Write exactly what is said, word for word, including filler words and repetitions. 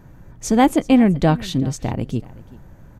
So that's an introduction to Static Equal.